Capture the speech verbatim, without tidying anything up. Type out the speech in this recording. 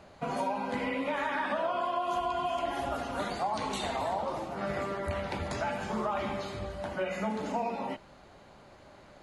That's right. There's no talking.